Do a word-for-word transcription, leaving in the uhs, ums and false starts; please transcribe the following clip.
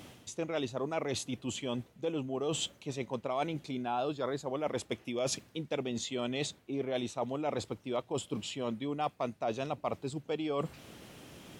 en realizar una restitución de los muros que se encontraban inclinados. Ya realizamos las respectivas intervenciones y realizamos la respectiva construcción de una pantalla en la parte superior.